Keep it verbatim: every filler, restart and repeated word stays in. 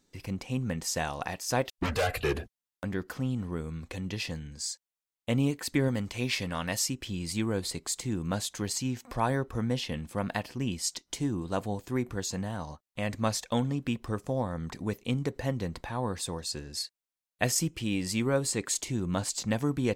The containment cell at Site redacted under clean room conditions. Any experimentation on S C P zero six two must receive prior permission from at least two Level three personnel, and must only be performed with independent power sources. S C P zero six two must never be